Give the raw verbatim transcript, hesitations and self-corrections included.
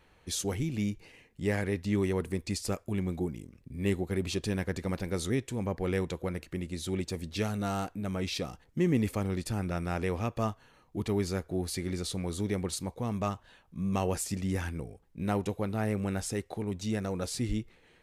Kiswahili ya redio ya Waadventista ulimwenguni. Nikukaribisha tena katika matangazo yetu ambapo leo utakuwa na kipindi kizuri cha vijana na maisha. Mimi ni Fanuel Litanda na leo hapa utaweza kusikiliza somo zuri ambalo tunasema kwamba mawasiliano, na utakuwa naye mwana saikolojia na unasihi